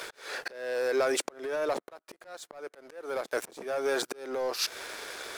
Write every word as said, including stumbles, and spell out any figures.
Eh, la disponibilidad de las prácticas va a depender de las necesidades de los